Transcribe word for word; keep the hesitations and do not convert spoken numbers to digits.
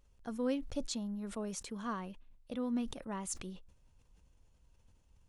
Avoid pitching your voice too high, it will make it raspy.